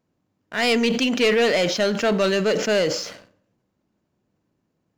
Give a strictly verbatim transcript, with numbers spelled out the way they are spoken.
I Am meeting Terrell At Shelton Boulevard First